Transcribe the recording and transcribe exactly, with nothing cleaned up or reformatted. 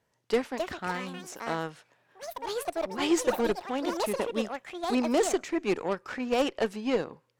different, different kinds, kinds of ways the Buddha, ways the Buddha pointed to that we, we misattribute or create a view